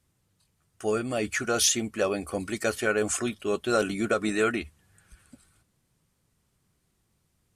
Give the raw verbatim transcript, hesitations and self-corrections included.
Poema itxura sinple hauen konplikazioaren fruitu ote da lilurabide hori?